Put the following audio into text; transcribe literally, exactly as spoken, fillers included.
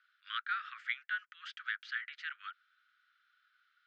म्हाका Huffington post वेबसायटीचेर व्हर